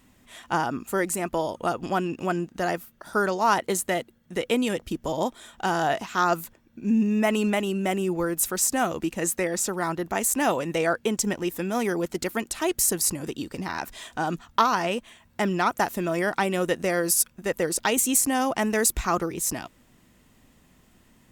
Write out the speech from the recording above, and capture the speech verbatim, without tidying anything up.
Um, for example, uh, one one that I've heard a lot is that the Inuit people uh, have many, many, many words for snow because they're surrounded by snow and they are intimately familiar with the different types of snow that you can have. Um, I am not that familiar. I know that there's that there's icy snow and there's powdery snow.